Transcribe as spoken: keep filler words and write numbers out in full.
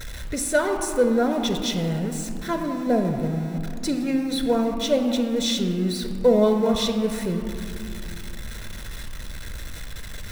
Besides, the larger chairs have a logo to use while changing the shoes or washing the feet.